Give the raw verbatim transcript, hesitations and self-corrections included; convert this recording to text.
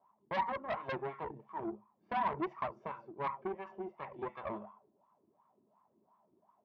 Whatever identity it had, some of these concerns were previously speculated on.